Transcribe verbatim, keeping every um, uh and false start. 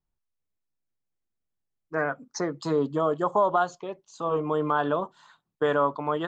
Eh, sí, sí, yo, yo juego básquet, soy muy malo, pero como yo